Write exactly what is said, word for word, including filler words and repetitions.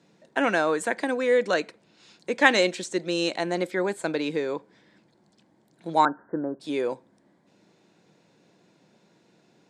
I don't know, is that kind of weird? Like, it kind of interested me. And then if you're with somebody who wants to make you